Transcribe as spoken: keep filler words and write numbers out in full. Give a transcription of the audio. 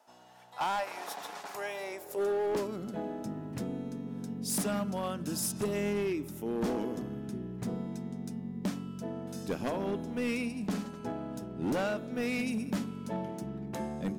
I used to pray for someone to stay for, to hold me, love me, and